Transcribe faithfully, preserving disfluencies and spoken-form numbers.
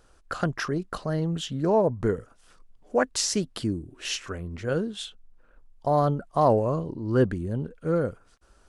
country claims your birth. What seek you, strangers, on our Libyan earth?